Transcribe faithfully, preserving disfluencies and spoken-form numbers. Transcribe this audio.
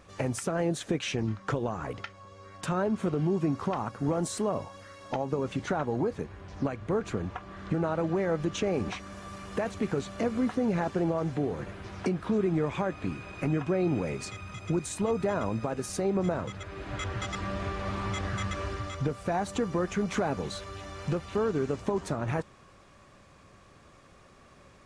and science fiction collide. Time for the moving clock runs slow, although if you travel with it, like Bertrand, you're not aware of the change. That's because everything happening on board, including your heartbeat and your brain waves, would slow down by the same amount. The faster Bertrand travels, the further the photon has